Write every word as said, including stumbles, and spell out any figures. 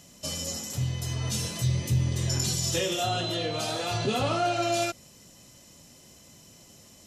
Se la llevará.